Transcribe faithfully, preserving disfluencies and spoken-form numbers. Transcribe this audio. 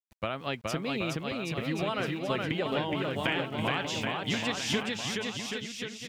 But I'm like, but to I'm me, like, to me, like, if you want to like be alone, like, fat much, you just, you just, you just, you just.